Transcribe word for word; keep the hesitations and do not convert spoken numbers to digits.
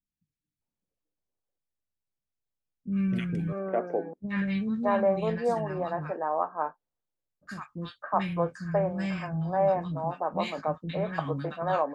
อืมอืครับผมมงานเลี้ยงรุ่นงานเลี้ยงรุ่นที่โรงเรียนแล้วเสร็จแล้วอะค่ะขับรถขับเป็นรถเป็นครั้งแรครั้งแรกเนาะแบบว่าเหมือนแบบเอ๊ะขับรถเป็นครั้งแรกเหรอ